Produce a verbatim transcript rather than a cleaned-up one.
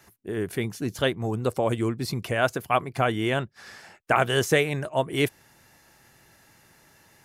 øh, fængslet i tre måneder for at have hjulpet sin kæreste frem i karrieren. Der har været sagen om F